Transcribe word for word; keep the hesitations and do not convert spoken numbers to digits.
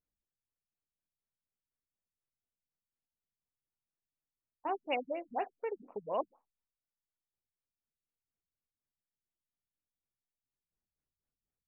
Okay, that's pretty cool.